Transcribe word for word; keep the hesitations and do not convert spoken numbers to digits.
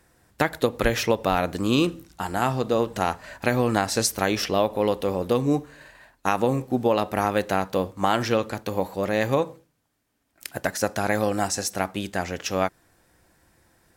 Takto prešlo pár dní a náhodou tá reholná sestra išla okolo toho domu a vonku bola práve táto manželka toho chorého. A tak sa tá reholná sestra pýta, že čo.